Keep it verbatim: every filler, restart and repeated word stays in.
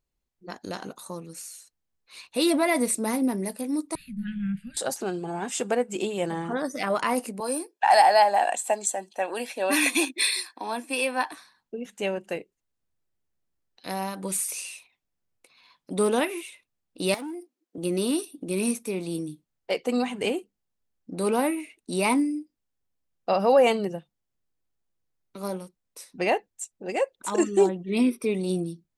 لا لا لا خالص. هي بلد اسمها المملكة المتحدة. انا ما اعرفهاش اصلا، ما انا ما اعرفش البلد دي ايه طب انا. خلاص اوقعك البوينت. لا لا لا لا لا، استني استني، طب قولي خيارات طيب. امال في ايه بقى؟ قولي اختيارات طيب. آه بصي، دولار، ين، جنيه، جنيه استرليني. إيه تاني واحد ايه؟ دولار، ين. اه هو ين ده. غلط. بجد بجد. اه والله جنيه استرليني.